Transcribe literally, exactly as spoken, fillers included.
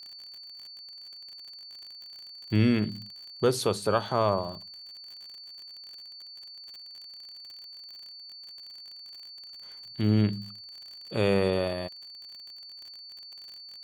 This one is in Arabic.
امم بس هو الصراحة. امم